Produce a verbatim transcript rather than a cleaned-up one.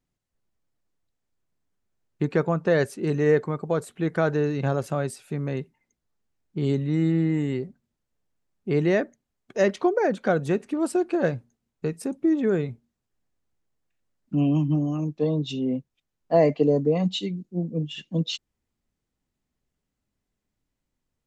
E o que acontece? Ele é, como é que eu posso explicar de- em relação a esse filme aí? Ele, ele é, é de comédia, cara, do jeito que você quer. Do jeito que você pediu aí. Uhum, entendi. É, que ele é bem antigo,